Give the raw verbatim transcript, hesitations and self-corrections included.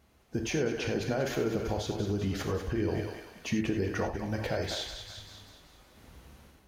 The Church has no further possibility for appeal due to their dropping the case.